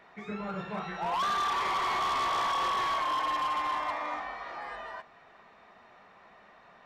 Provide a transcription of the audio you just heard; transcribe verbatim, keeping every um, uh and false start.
The motherfucking oh!